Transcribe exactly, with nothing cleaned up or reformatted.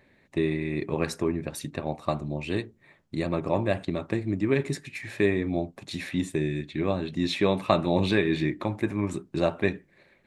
T'es au resto universitaire en train de manger. Il y a ma grand-mère qui m'appelle, qui me dit, ouais, qu'est-ce que tu fais, mon petit-fils? Et tu vois, je dis, je suis en train de manger et j'ai complètement zappé.